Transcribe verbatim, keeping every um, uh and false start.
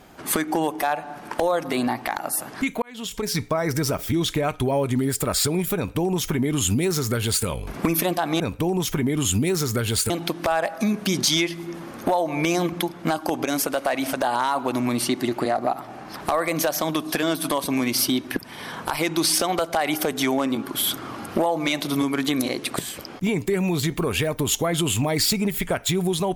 foi colocar ordem na casa. E quais os principais desafios que a atual administração enfrentou nos primeiros meses da gestão? O enfrentamento enfrentou nos primeiros meses da gestão para impedir o aumento na cobrança da tarifa da água no município de Cuiabá, a organização do trânsito do nosso município, a redução da tarifa de ônibus, o aumento do número de médicos. E em termos de projetos, quais os mais significativos na